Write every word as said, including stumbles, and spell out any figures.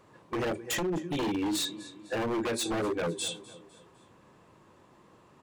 We have two E's, and we've got some other notes.